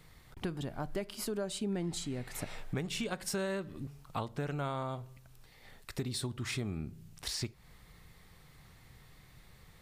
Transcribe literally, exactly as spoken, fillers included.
Dobře, a jaký jsou další menší akce? Menší akce Alterna, který jsou tuším tři